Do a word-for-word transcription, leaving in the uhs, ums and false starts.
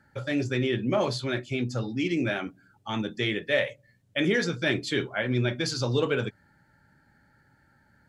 the things they needed most when it came to leading them on the day-to-day. And here's the thing too, I mean, like, this is a little bit of the